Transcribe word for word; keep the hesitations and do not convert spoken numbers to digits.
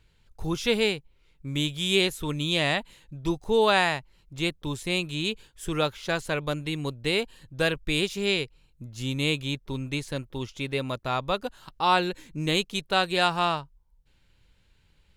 खुश हे? मिगी एह् सुनियै दुख होआ ऐ जे तुसें गी सुरक्षा सरबंधी मुद्दे दरपेश हे जि'नें गी तुं'दी संतुश्टी दे मताबक हल नेईं कीता गेआ हा।